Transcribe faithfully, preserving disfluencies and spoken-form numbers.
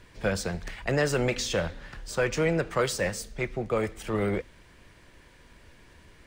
person, and there's a mixture. So during the process, people go through